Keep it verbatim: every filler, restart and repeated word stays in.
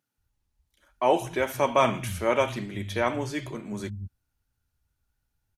Auch der Verband fördert die Militärmusik und Musik